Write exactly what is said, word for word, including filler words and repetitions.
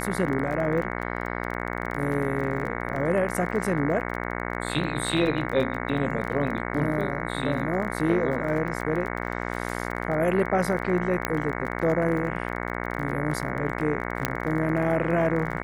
su celular, a ver. Eh, a ver, a ver, saque el celular. Sí, sí, aquí, aquí tiene, patrón, disculpe. No, sí, no, sí, perdón. A ver, espere. A ver, le paso aquí el, de, el detector, a ver. Miremos a ver que, que no tenga nada raro.